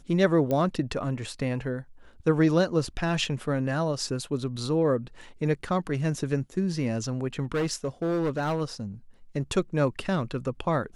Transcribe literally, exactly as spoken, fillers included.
He never wanted to understand her. The relentless passion for analysis was absorbed in a comprehensive enthusiasm which embraced the whole of Allison and took no count of the parts.